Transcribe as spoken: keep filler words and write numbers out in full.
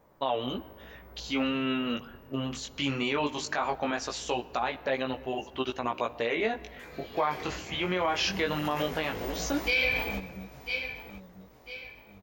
um, que um, uns pneus dos carros começam a soltar e pega no povo, tudo tá na plateia. O quarto filme eu acho que é numa montanha russa.